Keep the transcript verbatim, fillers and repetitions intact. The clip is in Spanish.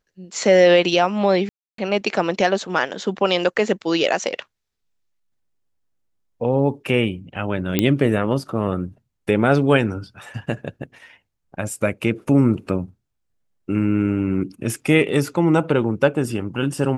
se debería modificar genéticamente a los humanos, suponiendo que se pudiera hacer. Ok, ah bueno, y empezamos con temas buenos. ¿Hasta qué punto? Mm, es que es como una pregunta que siempre el ser